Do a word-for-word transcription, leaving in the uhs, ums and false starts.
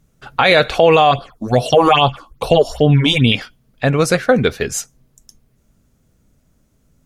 Ayatollah Ruhollah Khomeini, and was a friend of his.